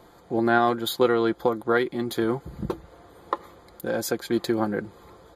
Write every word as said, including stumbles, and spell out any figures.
will now just literally plug right into the S X V two hundred.